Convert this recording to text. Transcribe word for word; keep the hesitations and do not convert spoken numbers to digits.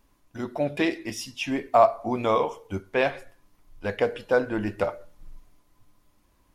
Le comté est situé à au nord de Perth, la capitale de l'État.